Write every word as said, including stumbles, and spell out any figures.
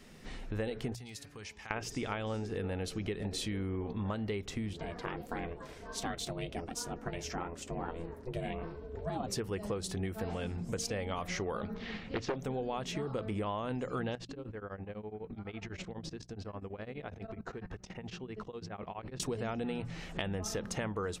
Then it continues to push past the islands, and then as we get into Monday, Tuesday time frame, starts to wake up. It's a pretty strong storm, getting relatively close to Newfoundland, but staying offshore. It's something we'll watch here, but beyond Ernesto, there are no major storm systems on the way. I think we could potentially close out August without any, and then September is